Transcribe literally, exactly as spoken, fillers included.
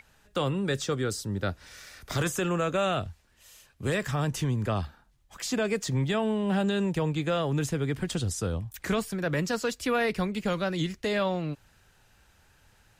했던 매치업이었습니다. 바르셀로나가 왜 강한 팀인가 확실하게 증명하는 경기가 오늘 새벽에 펼쳐졌어요. 그렇습니다. 맨체스터 시티와의 경기 결과는 일 대 영.